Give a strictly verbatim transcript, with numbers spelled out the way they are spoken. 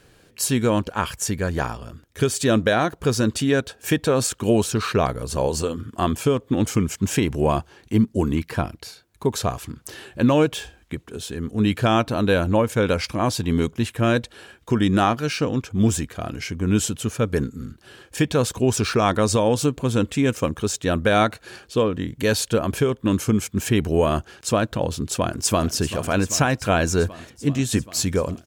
siebziger und achtziger Jahre. Christian Berg präsentiert Fitters große Schlagersause am vierten und fünften Februar im Unikat Cuxhaven. Erneut gibt es im Unikat an der Neufelder Straße die Möglichkeit, kulinarische und musikalische Genüsse zu verbinden. Fitters große Schlagersause, präsentiert von Christian Berg, soll die Gäste am vierten und fünften Februar zweitausendzweiundzwanzig auf eine Zeitreise in die siebziger und